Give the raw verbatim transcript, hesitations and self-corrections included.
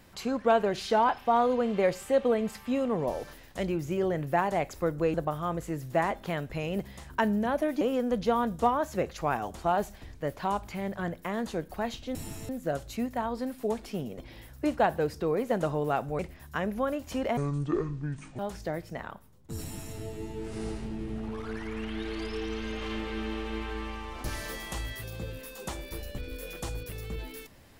Two brothers shot following their siblings' funeral. A New Zealand V A T expert weighed the Bahamas' V A T campaign. Another day in the John Boswick trial, plus the top ten unanswered questions of two thousand fourteen. We've got those stories and a whole lot more. I'm Juanitude, and it all starts now.